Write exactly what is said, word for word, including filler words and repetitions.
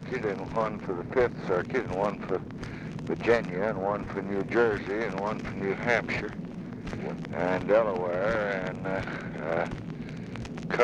and one for the Fifth Circuit, and one for Virginia, and one for New Jersey, and one for New Hampshire, and Delaware, and uh, uh,